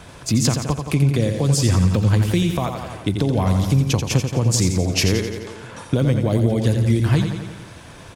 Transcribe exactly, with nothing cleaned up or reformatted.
指責北京嘅軍事行動係非法，亦都話已經作出軍事部署。兩名維和人員喺